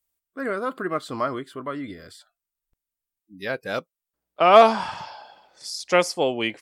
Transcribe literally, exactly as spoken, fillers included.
But anyway, that was pretty much some of my weeks. What about you guys? Yeah, Deb? Uh, stressful week